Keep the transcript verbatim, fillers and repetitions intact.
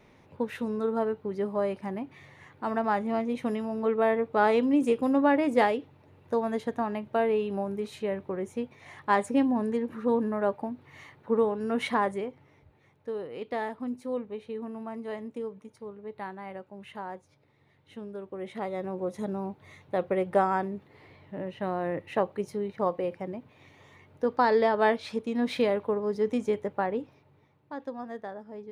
খুব সুন্দরভাবে পুজো হয় এখানে। আমরা মাঝে মাঝে শনি মঙ্গলবার বা এমনি যে কোনো বারে যাই, তোমাদের সাথে অনেকবার এই মন্দির শেয়ার করেছি। আজকে মন্দির পুরো অন্যরকম, পুরো অন্য সাজে। তো এটা এখন চলবে, সেই হনুমান জয়ন্তী অবধি চলবে টানা এরকম সাজ, সুন্দর করে সাজানো গোছানো, তারপরে গান, সব কিছুই হবে এখানে। তো পারলে আবার সেদিনও শেয়ার করব যদি যেতে পারি, বা তোমাদের দাদাভাই